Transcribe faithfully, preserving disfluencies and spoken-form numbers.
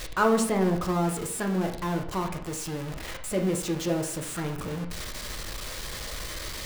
"Our Santa Claus is somewhat out of pocket this year," said Mister Joseph frankly.